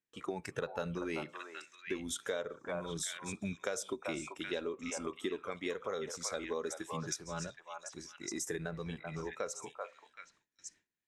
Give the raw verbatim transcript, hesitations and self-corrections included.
aquí como que tratando de, de buscar unos, un, un casco que, que ya lo, lo quiero cambiar para ver si salgo ahora este fin de semana, pues, estrenando mi, mi nuevo casco.